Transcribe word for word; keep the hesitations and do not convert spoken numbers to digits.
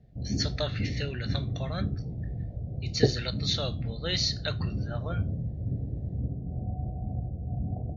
tettaṭṭaf-it tawla tameqqrant, yettazzal aṭas uɛebbuḍ-is akked daɣen